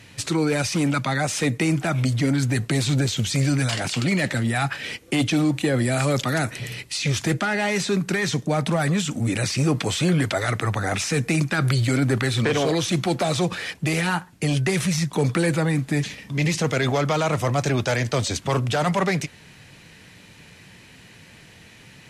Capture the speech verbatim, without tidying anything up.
El ministro de Hacienda paga setenta billones de pesos de subsidios de la gasolina que había hecho Duque y había dejado de pagar. Si usted paga eso en tres o cuatro años, hubiera sido posible pagar, pero pagar setenta billones de pesos, pero, no solo cipotazo, deja el déficit completamente. Ministro, pero igual va la reforma tributaria entonces, por ya no por veinte...